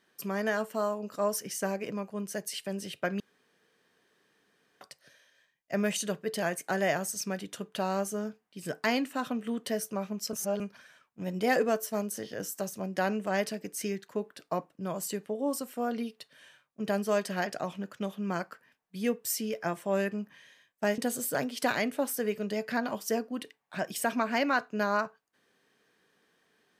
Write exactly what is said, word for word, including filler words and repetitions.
aus meiner Erfahrung raus, ich sage immer grundsätzlich, wenn sich bei mir er möchte doch bitte als allererstes mal die Tryptase, diese einfachen Bluttest machen zu sollen. Und wenn der über zwanzig ist, dass man dann weiter gezielt guckt, ob eine Osteoporose vorliegt. Und dann sollte halt auch eine Knochenmarkbiopsie erfolgen, weil das ist eigentlich der einfachste Weg und der kann auch sehr gut, ich sag mal, heimatnah